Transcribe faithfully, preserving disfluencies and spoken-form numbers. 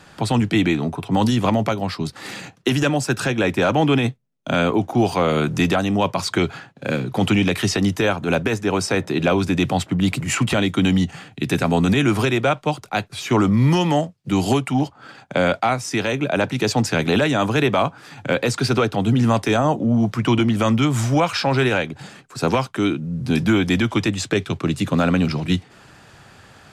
pour cent du P I B. Donc, autrement dit, vraiment pas grand-chose. Évidemment, cette règle a été abandonnée Euh, au cours euh, des derniers mois parce que, euh, compte tenu de la crise sanitaire, de la baisse des recettes et de la hausse des dépenses publiques et du soutien à l'économie, était abandonnée. Le vrai débat porte à, sur le moment de retour euh, à ces règles, à l'application de ces règles. Et là, il y a un vrai débat. Euh, est-ce que ça doit être en deux mille vingt et un ou plutôt deux mille vingt-deux, voire changer les règles ? Il faut savoir que des deux, des deux côtés du spectre politique en Allemagne aujourd'hui,